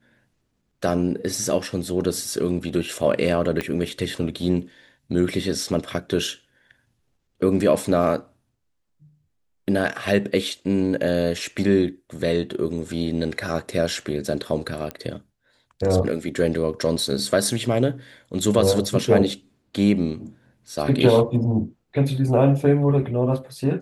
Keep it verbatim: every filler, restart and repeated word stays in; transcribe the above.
dann ist es auch schon so, dass es irgendwie durch V R oder durch irgendwelche Technologien möglich ist, dass man praktisch irgendwie auf einer, in einer halbechten äh, Spielwelt irgendwie einen Charakter spielt, seinen Traumcharakter. Dass man Ja, irgendwie Dwayne The Rock Johnson ist. Weißt du, wie ich meine? Und sowas ja, wird es es gibt ja, wahrscheinlich geben, es sag gibt ja auch ich. diesen, kennst du diesen einen Film, wo da genau das passiert?